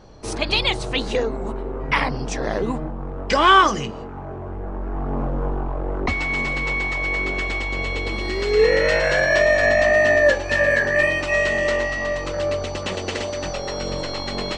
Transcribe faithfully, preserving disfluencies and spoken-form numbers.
The dinner's for you, Andrew. Golly!